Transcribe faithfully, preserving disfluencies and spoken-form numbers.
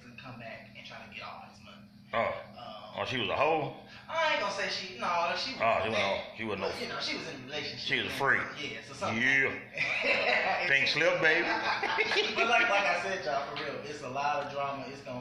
and come back and try to get all his money. Oh, um, oh, she was a hoe? I ain't gonna say she, no, she was. Oh, she wasn't, she wasn't no. You know, she was in a relationship. She was a freak. Yeah, so something. Yeah. Pink slip, baby. But like, like I said, y'all, for real, it's a lot of drama. It's gonna